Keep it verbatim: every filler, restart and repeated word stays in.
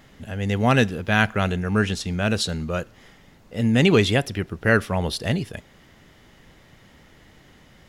I mean, they wanted a background in emergency medicine, but in many ways, you have to be prepared for almost anything.